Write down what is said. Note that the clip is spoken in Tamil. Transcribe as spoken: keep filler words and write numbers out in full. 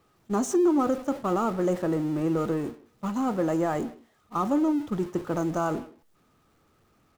நசுங்க மறுத்த பலா விளைகளின் மேலொரு பலா விளையாய் அவளும் துடித்து கிடந்தாள்.